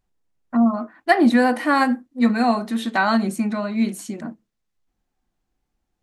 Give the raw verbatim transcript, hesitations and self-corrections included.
嗯，那你觉得他有没有就是达到你心中的预期呢？